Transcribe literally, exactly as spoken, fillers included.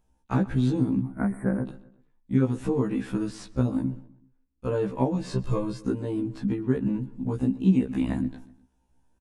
"I presume," I said, "you have authority for this spelling, but I have always supposed the name to be written with an E at the end."